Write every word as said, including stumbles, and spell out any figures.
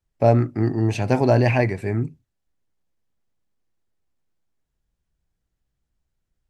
فمش هتاخد عليه حاجة، فاهمني؟